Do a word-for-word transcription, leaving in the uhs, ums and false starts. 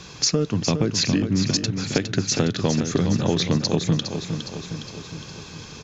Zeit- und Arbeitsleben ist der perfekte Zeitraum für einen Auslandsaufenthalt.